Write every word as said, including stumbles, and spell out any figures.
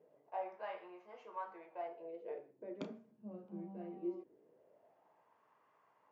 I reply in English, then she want to reply in English, right? But I just her to reply in English.